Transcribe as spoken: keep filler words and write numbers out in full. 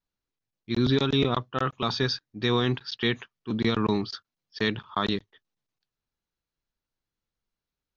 "Usually after classes they went straight to their rooms," said Hayek.